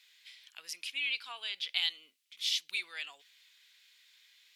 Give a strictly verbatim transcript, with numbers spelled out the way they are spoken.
I was in community college, and we were in a